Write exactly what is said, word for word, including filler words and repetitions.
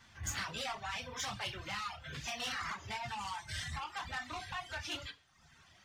สถานที่เอาไว้คุณผู้ชมไปดูได้ใช่ไหมคะแน่นอนพร้อมกับนำรูปปั้นกระทิง